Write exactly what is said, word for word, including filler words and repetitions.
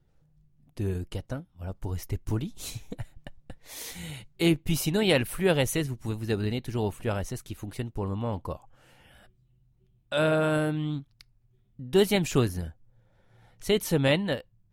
de Catin, voilà, pour rester poli. Et puis sinon il y a le flux R S S, vous pouvez vous abonner toujours au flux R S S qui fonctionne pour le moment encore. Euh, deuxième chose, cette semaine